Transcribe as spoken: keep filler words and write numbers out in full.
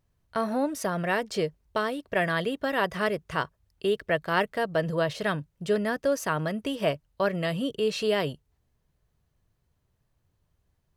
अहोम साम्राज्य पाइक प्रणाली पर आधारित था, एक प्रकार का बंधुआश्रम जो न तो सामंती है और न ही एशियाई।